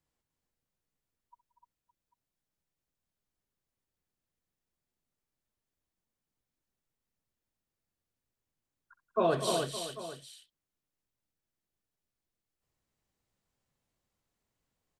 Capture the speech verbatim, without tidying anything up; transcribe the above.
Pode. Pode.